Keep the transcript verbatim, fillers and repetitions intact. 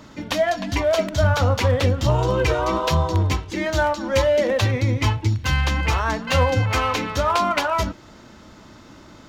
Get your loving, hold on till I'm ready. I know I'm gonna.